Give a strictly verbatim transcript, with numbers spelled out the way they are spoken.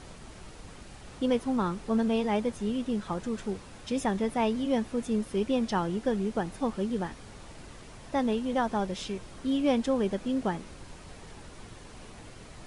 因为匆忙，我们没来得及预定好住处，只想着在医院附近随便找一个旅馆凑合一晚。但没预料到的是，医院周围的宾馆